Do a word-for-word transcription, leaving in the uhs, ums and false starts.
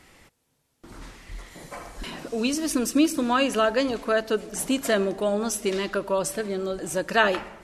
U izvesnom smislu moje izlaganje koje je to sticajem okolnosti nekako ostavljeno za kraj